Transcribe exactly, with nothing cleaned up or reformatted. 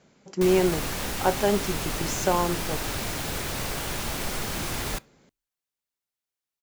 отмены от антидепрессантов.